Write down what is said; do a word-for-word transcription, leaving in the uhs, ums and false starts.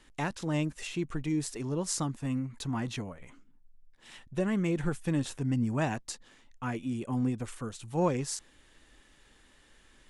At length she produced a little something to my joy. Then I made her finish the minuet, that is only the first voice,